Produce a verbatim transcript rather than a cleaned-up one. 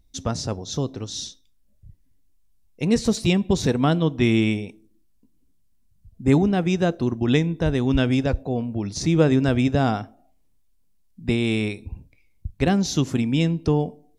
paz a vosotros. En estos tiempos, hermanos, de, de una vida turbulenta, de una vida convulsiva, de una vida de gran sufrimiento,